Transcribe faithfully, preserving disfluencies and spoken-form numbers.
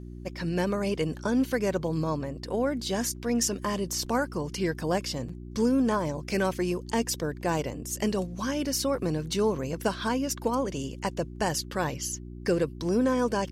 that commemorate an unforgettable moment or just bring some added sparkle to your collection, Blue Nile can offer you expert guidance and a wide assortment of jewelry of the highest quality at the best price. Go to Blue Nile dot